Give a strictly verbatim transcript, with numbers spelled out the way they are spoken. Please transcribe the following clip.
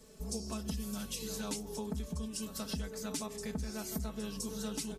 Chłopaczyna ci zaufał, ty w koń rzucasz jak zabawkę, teraz stawiasz go w zarzut.